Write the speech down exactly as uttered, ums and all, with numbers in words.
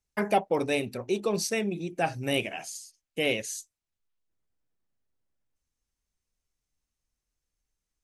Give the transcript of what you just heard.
blanca por dentro y con semillitas negras. ¿Qué es?